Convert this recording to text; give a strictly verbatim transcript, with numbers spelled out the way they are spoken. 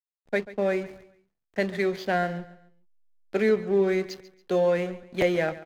Coedpoeth, Penrhiwllan, Briwfwyd, doi, Ieuaf.